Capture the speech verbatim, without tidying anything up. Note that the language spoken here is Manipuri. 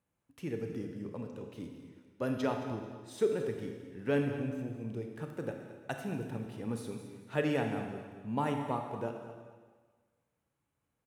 ꯊꯤꯔꯕ ꯗꯦꯕ꯭ꯌꯨ ꯑꯃ ꯇꯧꯈꯤ꯫ ꯄꯟꯖꯥꯕꯄꯨ ꯁꯨꯞꯅꯇꯒꯤ ꯔꯟ ꯍꯨꯝꯐꯨ ꯍꯨꯝꯗꯣꯏ ꯈꯛꯇꯗ ꯑꯊꯤꯡꯕ ꯊꯝꯈꯤ ꯑꯃꯁꯨꯡ ꯍꯔꯤꯌꯥꯅꯥꯕꯨ ꯃꯥꯏꯄꯥꯛꯄꯗ